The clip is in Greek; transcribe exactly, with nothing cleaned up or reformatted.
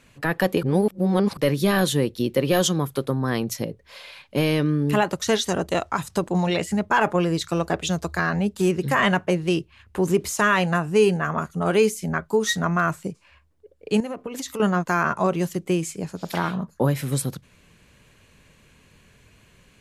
Κάτι woman, ταιριάζω εκεί, ταιριάζω με αυτό το mindset. Ε, Καλά, το ξέρεις τώρα ότι αυτό που μου λες είναι πάρα πολύ δύσκολο κάποιος να το κάνει και ειδικά mm. ένα παιδί που διψάει να δει, να γνωρίσει, να ακούσει, να μάθει. Είναι πολύ δύσκολο να τα οριοθετήσει αυτά τα πράγματα. Ο έφηβος θα το